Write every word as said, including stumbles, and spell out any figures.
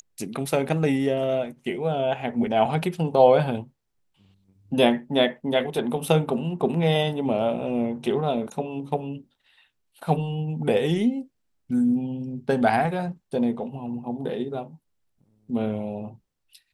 Trịnh Công Sơn, Khánh Ly, ờ, kiểu ờ, hạt mười nào hóa kiếp thân tôi á hả? Nhạc nhạc nhạc của Trịnh Công Sơn cũng cũng nghe, nhưng mà ờ, kiểu là không không không để ý ừm, tên bả đó, cho nên cũng không không để ý lắm mà.